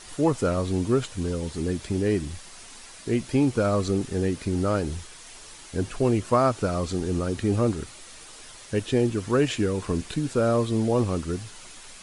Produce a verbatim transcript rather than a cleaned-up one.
four thousand grist mills in eighteen eighty, eighteen thousand in eighteen ninety, and twenty-five thousand in nineteen hundred, a change of ratio from two thousand one hundred